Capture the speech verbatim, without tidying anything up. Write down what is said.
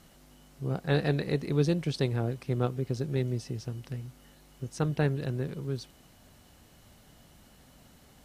Well, and, and it, it was interesting how it came up, because it made me see something that sometimes, and it was